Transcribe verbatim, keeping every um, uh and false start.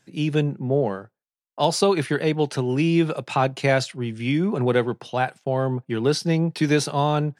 even more. Also, if you're able to leave a podcast review on whatever platform you're listening to this on,